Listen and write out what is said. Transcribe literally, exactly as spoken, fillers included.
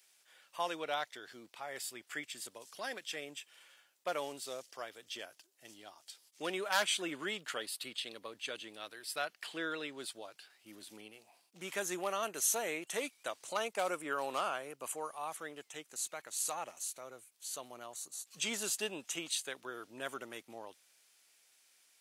Hollywood actor who piously preaches about climate change, but owns a private jet and yacht. When you actually read Christ's teaching about judging others, that clearly was what he was meaning. Because he went on to say, take the plank out of your own eye before offering to take the speck of sawdust out of someone else's. Jesus didn't teach that we're never to make moral